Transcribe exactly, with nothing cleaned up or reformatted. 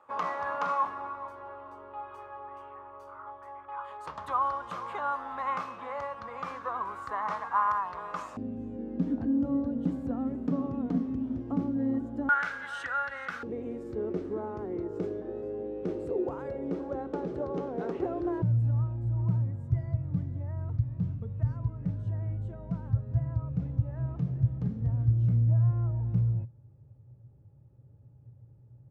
So don't you come and give me those sad eyes. I know what you're sorry for. All this time you shouldn't be surprised. So why are you at my door? I held my tongue so I could stay with you, but that wouldn't change how I felt for you. And now that you know.